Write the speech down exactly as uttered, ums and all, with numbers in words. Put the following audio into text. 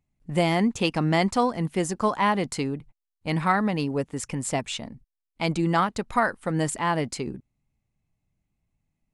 Then take a mental and physical attitude in harmony with this conception, and do not depart from this attitude.